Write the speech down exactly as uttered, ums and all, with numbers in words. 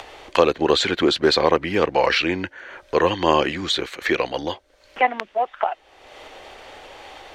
قالت مراسلة اس بي اس عربية أربعة وعشرين راما يوسف في رام الله: كان متوقع